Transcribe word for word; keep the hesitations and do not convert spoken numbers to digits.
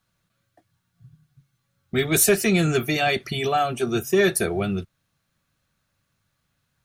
We were sitting in the V I P lounge of the theatre when the